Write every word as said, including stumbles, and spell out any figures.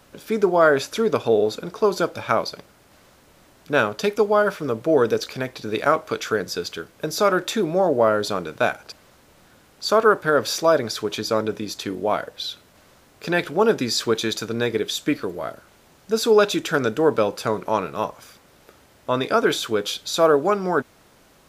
Feed the wires through the holes and close up the housing. Now take the wire from the board that's connected to the output transistor and solder two more wires onto that. Solder a pair of sliding switches onto these two wires. Connect one of these switches to the negative speaker wire. This will let you turn the doorbell tone on and off. On the other switch, solder one more